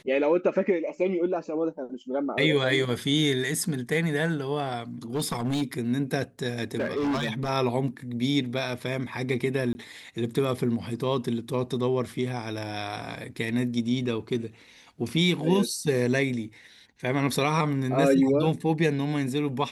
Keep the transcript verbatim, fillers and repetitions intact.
يعني لو انت فاكر الاسامي قول لي عشان واضح انا مش مجمع قوي ايوه الاسامي. ايوه، في الاسم التاني ده اللي هو غوص عميق، ان انت ت- ده تبقى ايه رايح ده؟ بقى لعمق كبير بقى، فاهم حاجه كده، اللي بتبقى في المحيطات اللي بتقعد تدور فيها على كائنات جديده وكده. وفي ايوه. غوص ليلي. فاهم، انا بصراحه من الناس اللي ايوه. عندهم فوبيا ان هم ينزلوا البحر